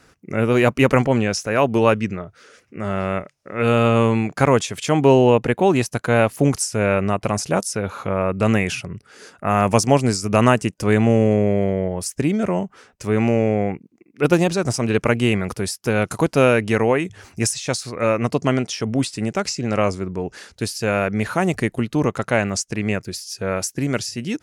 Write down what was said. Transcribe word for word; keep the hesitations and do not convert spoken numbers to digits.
Это, я, я прям помню, я стоял, было обидно. Короче, в чем был прикол? Есть такая функция на трансляциях donation. Возможность задонатить твоему стримеру, твоему... Это не обязательно, на самом деле, про гейминг. То есть какой-то герой, если сейчас на тот момент еще Boosty не так сильно развит был, то есть механика и культура какая на стриме? То есть стример сидит,